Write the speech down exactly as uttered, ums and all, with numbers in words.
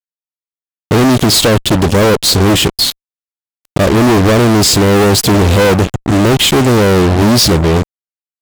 And then you can start to develop solutions. Uh, when you're running these scenarios through your head, make sure they are reasonable